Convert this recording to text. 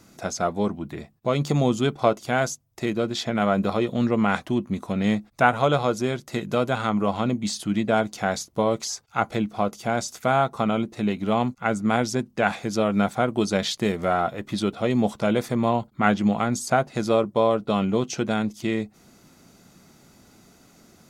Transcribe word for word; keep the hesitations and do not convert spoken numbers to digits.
تصور بوده. با اینکه موضوع پادکست تعداد شنونده های اون رو محدود میکنه، در حال حاضر تعداد همراهان بیستوری در کست باکس، اپل پادکست و کانال تلگرام از مرز ده هزار نفر گذشته و اپیزودهای مختلف ما مجموعاً صد هزار بار دانلود شدند که